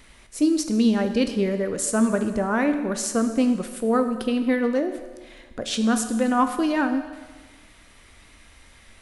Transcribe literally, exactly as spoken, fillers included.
Seems to me I did hear there was somebody died or something before we came here to live, but she must have been awful young.